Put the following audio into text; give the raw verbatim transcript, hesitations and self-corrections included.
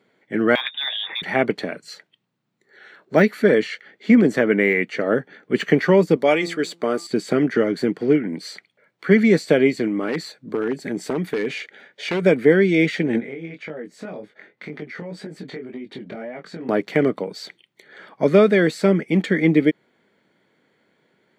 and regulate habitats. Like fish, humans have an A H R, which controls the body's response to some drugs and pollutants. Previous studies in mice, birds, and some fish show that variation in A H R itself can control sensitivity to dioxin-like chemicals. Although there is some inter-individual